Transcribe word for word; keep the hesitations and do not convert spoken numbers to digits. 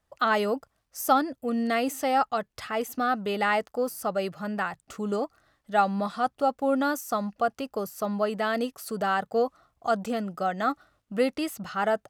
आयोग सन् उन्नाइस सय अट्ठाइसमा बेलायतको सबैभन्दा ठुलो र महत्त्वपूर्ण सम्पत्तिको संवैधानिक सुधारको अध्ययन गर्न ब्रिटिस भारत